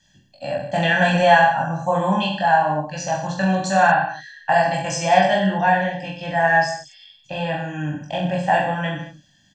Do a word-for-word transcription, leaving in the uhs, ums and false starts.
eh, tener una idea a lo mejor única o que se ajuste mucho a, a las necesidades del lugar en el que quieras em, empezar con un empleo